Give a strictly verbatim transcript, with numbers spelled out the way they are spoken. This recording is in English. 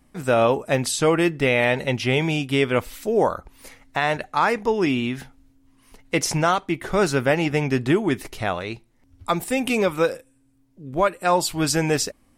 though, and so did Dan, and Jamie gave it a four. And I believe it's not because of anything to do with Kelly. I'm thinking of the what else was in this